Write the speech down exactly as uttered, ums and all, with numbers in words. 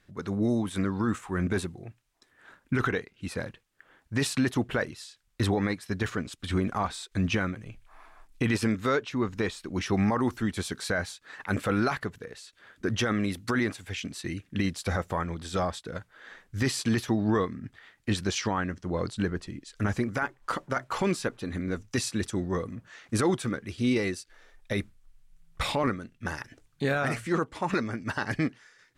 but the walls and the roof were invisible. "Look at it," he said. "This little place is what makes the difference between us and Germany. It is in virtue of this that we shall muddle through to success, and for lack of this, that Germany's brilliant efficiency leads to her final disaster. This little room is the shrine of the world's liberties." And I think that that concept in him of this little room is ultimately, he is a parliament man. Yeah. And if you're a parliament man,